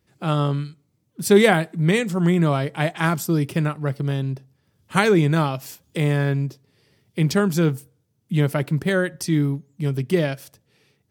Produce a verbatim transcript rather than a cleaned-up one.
Um, so yeah, Man from Reno, I, I absolutely cannot recommend highly enough. And in terms of, you know, if I compare it to, you know, The Gift,